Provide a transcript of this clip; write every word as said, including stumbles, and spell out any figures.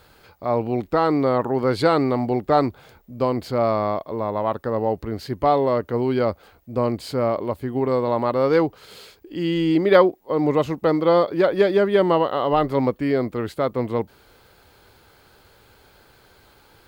al voltant, rodejant, envoltant doncs, la, la barca de bou principal que duia doncs, la figura de la Mare de Déu. I mireu, ens va sorprendre, ja, ja, ja havíem abans al matí entrevistat doncs, el